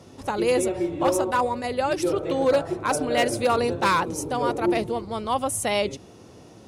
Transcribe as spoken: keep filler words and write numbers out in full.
Fortaleza possa dar uma melhor estrutura às mulheres violentadas. Então, através de uma nova sede,